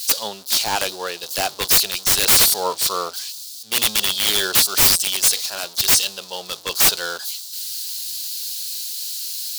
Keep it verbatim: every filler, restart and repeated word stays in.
its own category, that that book's going to exist for, for many, many years versus these that kind of just in the moment books that are